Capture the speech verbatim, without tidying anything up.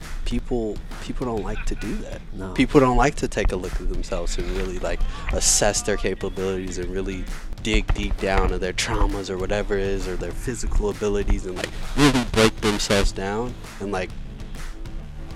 people people don't like to do that. No. People don't like to take a look at themselves and really like assess their capabilities and really dig deep down to their traumas or whatever it is, or their physical abilities, and like really break themselves down and like